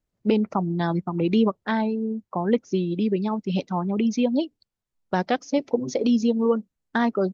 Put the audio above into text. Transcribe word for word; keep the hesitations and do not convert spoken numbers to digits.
bên phòng nào thì phòng đấy đi, hoặc ai có lịch gì đi với nhau thì hẹn hò nhau đi riêng ấy, và các sếp cũng sẽ đi riêng luôn. Ai có